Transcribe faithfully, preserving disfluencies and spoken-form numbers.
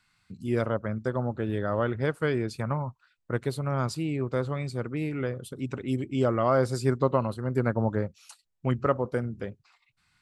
Y de repente como que llegaba el jefe y decía, no, pero es que eso no es así, ustedes son inservibles, o sea, y, tr- y, y hablaba de ese cierto tono, ¿sí me entiende? Como que muy prepotente.